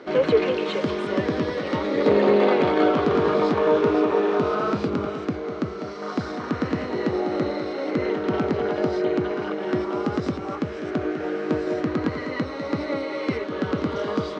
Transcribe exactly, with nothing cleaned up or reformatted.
There's your handkerchief, he said.